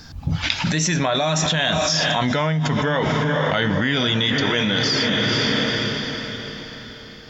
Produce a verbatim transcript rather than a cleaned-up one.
This is my last chance. I'm going for broke. I really need to win this.